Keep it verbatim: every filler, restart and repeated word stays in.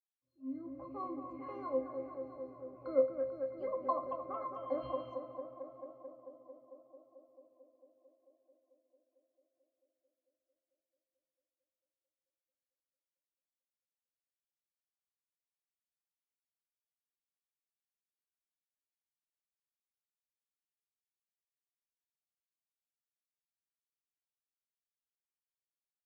You can't tell. Girl, you are not a host.